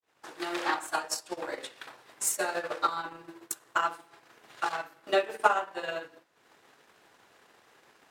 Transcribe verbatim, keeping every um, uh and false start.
no outside storage. So um, I've, I've notified the